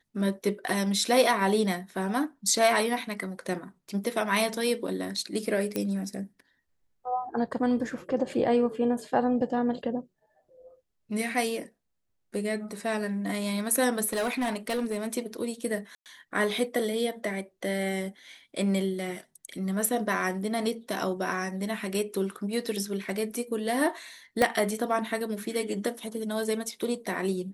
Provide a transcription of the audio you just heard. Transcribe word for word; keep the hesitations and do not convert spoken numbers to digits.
ما بتبقى مش لايقة علينا، فاهمة؟ مش لايقة علينا احنا كمجتمع. انت متفقة معايا طيب، ولا ش- ليكي رأي تاني مثلا؟ انا كمان بشوف كده، في ايوه في ناس فعلا بتعمل كده. دي حقيقة. بجد فعلا. يعني مثلا بس لو احنا هنتكلم زي ما انتي بتقولي كده على الحتة اللي هي بتاعت آه، ان ال ان مثلا بقى عندنا نت او بقى عندنا حاجات والكمبيوترز والحاجات دي كلها. لا، دي طبعا حاجة مفيدة جدا في حتة ان هو زي ما انتي بتقولي التعليم.